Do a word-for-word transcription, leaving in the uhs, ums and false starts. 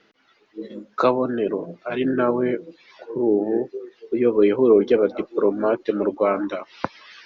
Kabonero, ari nawe kuri ubu uyoboye ihuriro ry'abadipolomate mu Rwanda.